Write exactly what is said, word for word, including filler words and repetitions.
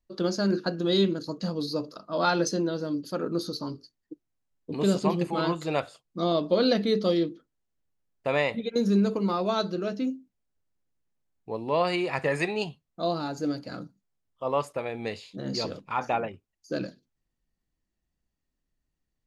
مثلا لحد ما ايه ما تغطيها بالظبط، او اعلى سنه مثلا بفرق نص سنتي، وبكده نص سنتي هتظبط فوق الرز معاك. نفسه. اه بقول لك ايه طيب، تمام. نيجي ننزل ناكل مع بعض دلوقتي. والله هتعزمني؟ اه هعزمك يا عم. خلاص تمام ماشي، ماشي يلا يلا عدى سلام. عليا. سلام.